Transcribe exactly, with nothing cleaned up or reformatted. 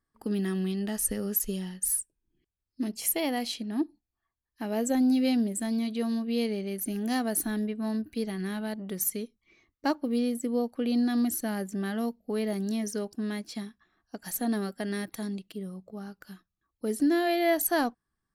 kkumi na mwenda Celsius. Mu kiseera kino abazannyi b'emizannyo gy'omubyereerezi ng'abasambi b'omupiira n'abaddusi bakubirizibwa okulindamu essaawa zimala okuwera nnyo ez'okumakya akasana we kanaatandikira okwaka. Bwe zinaawerera ssaawa